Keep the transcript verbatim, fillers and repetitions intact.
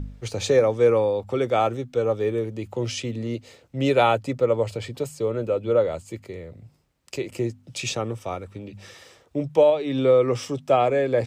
questa sera, ovvero collegarvi per avere dei consigli mirati per la vostra situazione da due ragazzi che, che, che ci sanno fare. Quindi un po' il, lo sfruttare